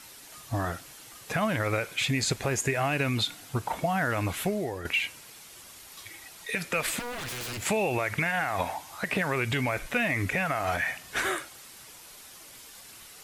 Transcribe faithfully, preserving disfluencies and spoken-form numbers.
Alright. Telling her that she needs to place the items required on the forge. If the forge isn't full like now, I can't really do my thing, can I?